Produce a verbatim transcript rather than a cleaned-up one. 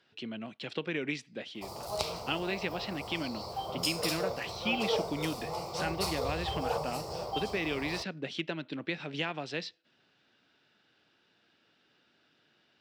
κείμενο και αυτό περιορίζει την ταχύτητα. Αν ποτέ έχεις διαβάσει ένα κείμενο και εκείνη την ώρα τα χείλη σου κουνιούνται, σαν να το διαβάζεις φωναχτά, τότε περιορίζεσαι από την ταχύτητα με την οποία θα διάβαζες